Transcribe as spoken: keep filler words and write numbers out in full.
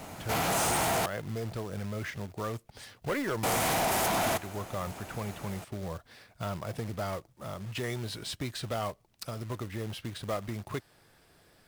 right? Mental and emotional growth. What are your emotions to work on for twenty twenty-four? Um, I think about um, James speaks about, uh, the book of James speaks about being quick